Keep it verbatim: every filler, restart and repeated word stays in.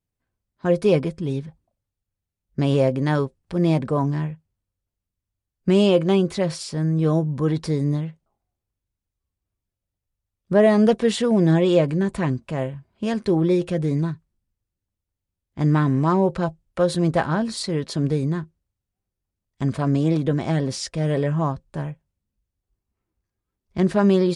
har ett eget liv. Med egna upp- och nedgångar. Med egna intressen, jobb och rutiner. Varenda person har egna tankar, helt olika dina. En mamma och pappa som inte alls ser ut som dina. En familj de älskar eller hatar. En familj